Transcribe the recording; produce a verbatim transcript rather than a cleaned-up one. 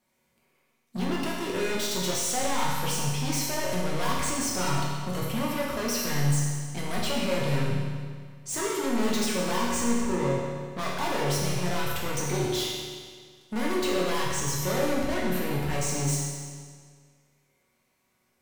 You would get the urge to just set off for some peaceful and relaxing spot with a few of your close friends and let your hair down. Some of you may just relax in a pool, while others may head off towards a beach. Learning to relax is very important for you, Pisces.